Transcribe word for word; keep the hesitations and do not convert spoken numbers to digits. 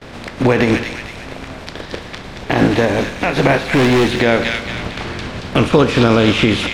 wedding, and uh, that's about three years ago. Unfortunately, she's